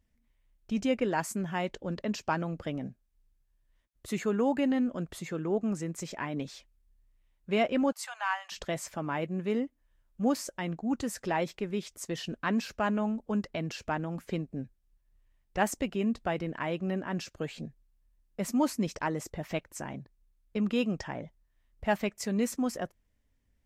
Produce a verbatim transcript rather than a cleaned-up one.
die dir Gelassenheit und Entspannung bringen. Psychologinnen und Psychologen sind sich einig. Wer emotionalen Stress vermeiden will, muss ein gutes Gleichgewicht zwischen Anspannung und Entspannung finden. Das beginnt bei den eigenen Ansprüchen. Es muss nicht alles perfekt sein. Im Gegenteil, Perfektionismus erzeugt